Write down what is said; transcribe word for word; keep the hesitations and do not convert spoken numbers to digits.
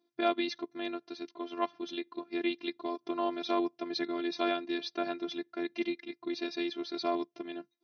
Peapiiskop meenutas, et koos rahvusliku ja riikliku autonoomia saavutamisega oli sajandi eest tähenduslik ka kirikliku iseseisvuse saavutamine.